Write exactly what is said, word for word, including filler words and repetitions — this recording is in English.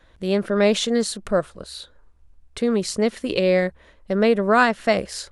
The information is superfluous. Toomey sniffed the air and made a wry face.